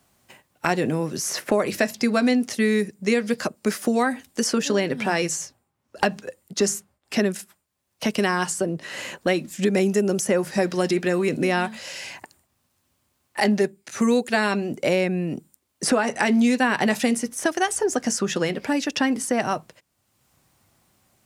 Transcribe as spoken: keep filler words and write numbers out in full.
I don't know, it was forty, fifty women through their rec- before the social mm. enterprise, uh, just kind of kicking ass and like reminding themselves how bloody brilliant they are. And the programme, um, so I, I knew that, and a friend said, Sylvia, that sounds like a social enterprise you're trying to set up.